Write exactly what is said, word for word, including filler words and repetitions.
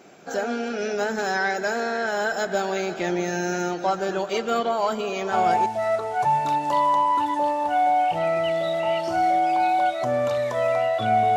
تمها على أبويك من قبل إبراهيم وإسحاق